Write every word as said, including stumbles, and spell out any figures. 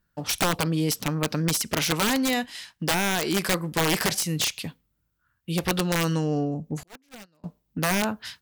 что там есть там в этом месте проживания, да, и как бы и картиночки. И я подумала, ну, вот же оно, да,